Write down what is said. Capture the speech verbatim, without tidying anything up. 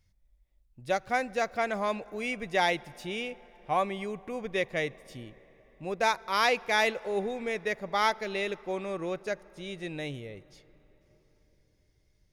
जखन जखन हम ऊबि जाइत छी हम यूट्यूब देखैत छी, मुदा आइ काल्हि ओहूमे देखबाक लेल कोनो रोचक चीज नहि अछि।